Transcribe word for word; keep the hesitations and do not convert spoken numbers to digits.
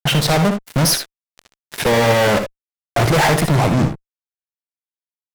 عشان صعبة في مصر، فهتلاقي حياتك